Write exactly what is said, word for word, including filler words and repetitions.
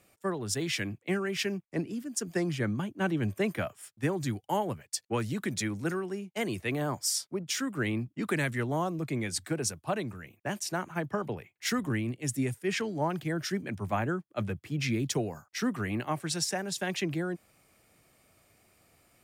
fertilization, aeration, and even some things you might not even think of. They'll do all of it, while you can do literally anything else. With TruGreen, you can have your lawn looking as good as a putting green. That's not hyperbole. TruGreen is the official lawn care treatment provider of the P G A Tour. TruGreen offers a satisfaction guarantee.